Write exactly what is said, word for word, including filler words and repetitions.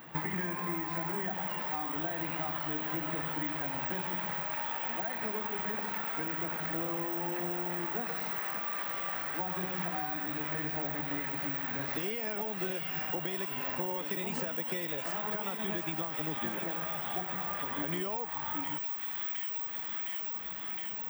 Pieter Sanuya aan de leiding gaat met punten drieënzestig. Weigerlijk bezit, punten nul zes. Was het aan in de tweede poging negentien zes. De herenronde voor, voor Kenenisa Bekele kan natuurlijk niet lang genoeg duren. En nu ook.